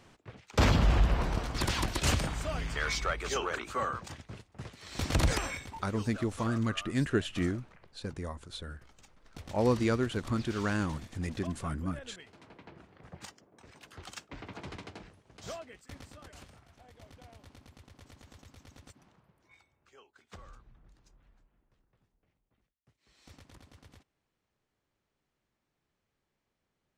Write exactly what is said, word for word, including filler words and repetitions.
Airstrike is ready. Confirmed. I don't think you'll find much to interest you, said the officer. All of the others have hunted around, and they didn't find much.